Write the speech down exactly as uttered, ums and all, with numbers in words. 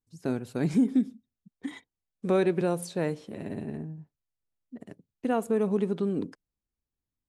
Size öyle söyleyeyim. Böyle biraz şey, e, biraz böyle Hollywood'un